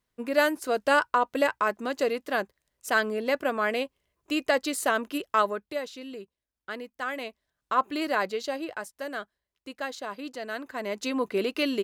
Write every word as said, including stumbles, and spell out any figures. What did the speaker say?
जहांगीरान स्वता आपल्या आत्मचरित्रांत सांगिल्ले प्रमाणें ती ताची सामकी आवडटी आशिल्ली आनी ताणें आपली राजेशाही आसतना तिका शाही जनानखान्याची मुखेली केल्ली.